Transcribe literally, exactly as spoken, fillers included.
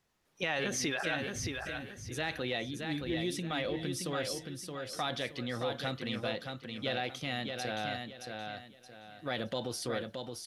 Yeah, let's see that. Yeah, let's see that. Yeah, exactly. Yeah, you, exactly. You're yeah, using my open using source, my open source project in your whole company, your whole but company, yet I can't, yet I can't uh, uh, write a bubble sort, a bubble